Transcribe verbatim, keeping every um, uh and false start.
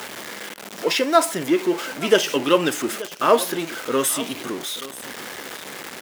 W osiemnastym wieku widać ogromny wpływ Austrii, Rosji i Prus.